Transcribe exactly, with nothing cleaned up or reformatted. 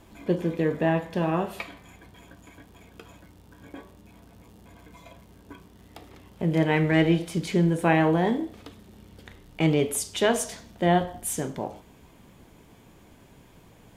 but that they're backed off. And then I'm ready to tune the violin, and it's just that simple.